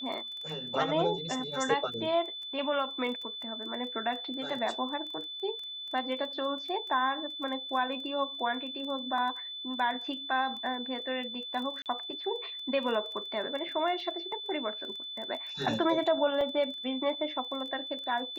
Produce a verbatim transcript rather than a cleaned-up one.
হ্যাঁ, ভালো মানে ভালো জিনিস নিয়ে আসতে পারেন। প্রোডাক্টের ডেভেলপমেন্ট করতে হবে, মানে প্রোডাক্ট যেটা রাইট। ব্যবহার করছি বা যেটা চলছে তার মানে কোয়ালিটি হোক, কোয়ান্টিটি হোক, বা বাহ্যিক বা আহ, ভেতরের দিকটা হোক, সবকিছু ডেভেলপ করতে হবে, মানে সময়ের সাথে সাথে পরিবর্তন করতে হবে। আর হ্যাঁ তুমি যেটা বললে যে বিজনেসের সফলতার ক্ষেত্রে আরেকটি